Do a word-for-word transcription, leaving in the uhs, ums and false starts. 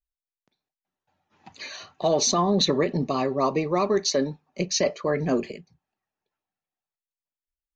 All songs are written by Robbie Robertson, except where noted.